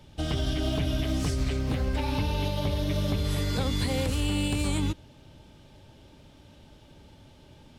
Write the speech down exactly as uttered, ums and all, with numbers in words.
No pain.